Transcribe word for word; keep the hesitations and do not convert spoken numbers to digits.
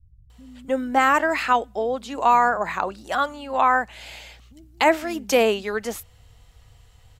No matter how old you are or how young you are, every day you're just